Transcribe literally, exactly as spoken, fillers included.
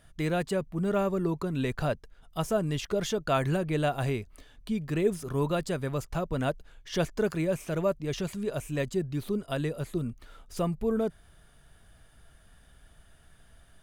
तेराच्या पुनरावलोकन लेखात असा निष्कर्ष काढला गेला आहे की ग्रेव्हस रोगाच्या व्यवस्थापनात शस्त्रक्रिया सर्वात यशस्वी असल्याचे दिसून आले असून संपूर्ण